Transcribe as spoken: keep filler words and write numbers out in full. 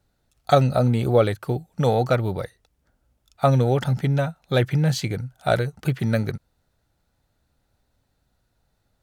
आं आंनि वालेटखौ न'आव गारबोबाय। आं न'आव थांफिनना लायफिननांसिगोन आरो फैफिननांगोन।